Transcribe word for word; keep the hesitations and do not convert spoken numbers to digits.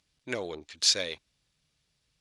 No one could say.